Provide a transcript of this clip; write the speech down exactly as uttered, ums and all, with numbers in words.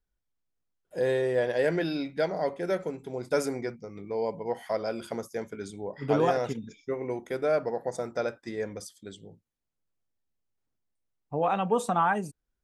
إيه يعني ايام الجامعه وكده كنت ملتزم جدا، اللي هو بروح على الاقل خمس ايام في الاسبوع. حاليا عشان ودلوقتي؟ الشغل وكده بروح مثلا ثلاث ايام بس في الاسبوع. هو انا بص، انا عايز